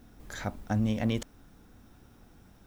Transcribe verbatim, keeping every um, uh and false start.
ครับอันนี้อันนี้